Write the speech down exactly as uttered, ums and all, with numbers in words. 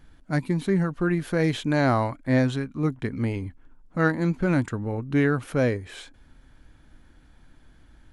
I can see her pretty face now as it looked at me, her impenetrable, dear face.